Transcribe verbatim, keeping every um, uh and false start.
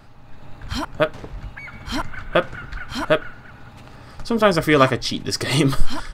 Hup. Hup. Hup. Sometimes I feel like I cheat this game.